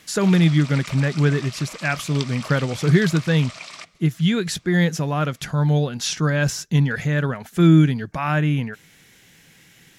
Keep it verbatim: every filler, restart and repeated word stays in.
so many of you are going to connect with it. It's just absolutely incredible. So here's the thing. If you experience a lot of turmoil and stress in your head around food and your body and your